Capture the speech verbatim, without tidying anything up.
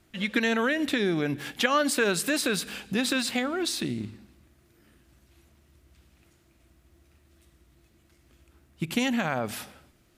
you can enter into. And John says this is, this is heresy. You can't have